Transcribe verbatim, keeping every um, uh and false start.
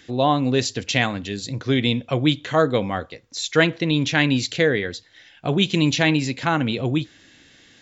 A long list of challenges, including a weak cargo market, strengthening Chinese carriers, a weakening Chinese economy, a weak